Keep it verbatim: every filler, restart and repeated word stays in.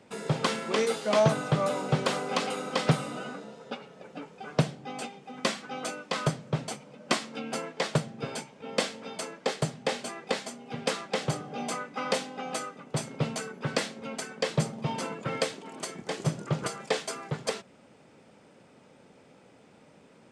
Wake up from